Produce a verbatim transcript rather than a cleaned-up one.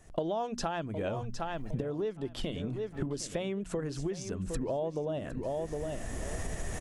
A long time ago, a long time ago there lived a king who was famed for his wisdom through all the land.